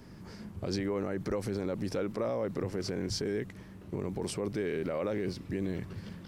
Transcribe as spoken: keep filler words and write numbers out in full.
Así que bueno, hay profes en la pista del Prado, hay profes en el S E D E C. Y bueno, por suerte, la verdad que viene